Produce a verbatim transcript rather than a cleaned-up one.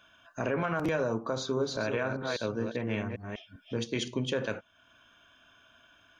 Harreman handia daukazue sarean zaudetenean, beste hizkuntza eta kultura.